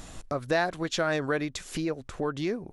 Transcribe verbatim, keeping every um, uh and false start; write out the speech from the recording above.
of that which I am ready to feel toward you.